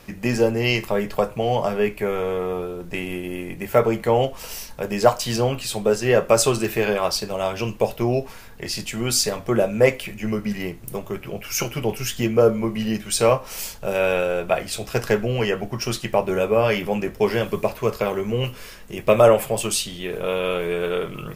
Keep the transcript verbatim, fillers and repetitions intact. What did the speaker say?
des années et travaille étroitement avec euh, des, des fabricants, euh, des artisans qui sont basés à Paços de Ferreira. C'est dans la région de Porto, et si tu veux, c'est un peu la Mecque du mobilier. Donc, euh, surtout dans tout ce qui est meubles, mobilier, tout ça, euh, bah, ils sont très très bons. Il y a beaucoup de choses qui partent de là-bas, et ils vendent des projets un peu partout à travers le monde, et pas mal en France aussi. Euh,